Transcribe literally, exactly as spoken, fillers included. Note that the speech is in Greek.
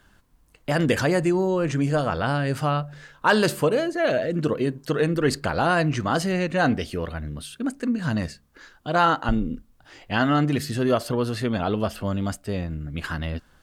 Άντεχα γιατί εγώ κοιμήθηκα καλά, έφα. Άλλες φορές δεν τρώεις καλά, δεν κοιμάσαι, δεν αντέχει ο οργανισμός. Είμαστε μηχανές. Άρα, αν, εάν αντιληφθείς ότι ο άνθρωπος σε μεγάλο βαθμό είμαστε μηχανές,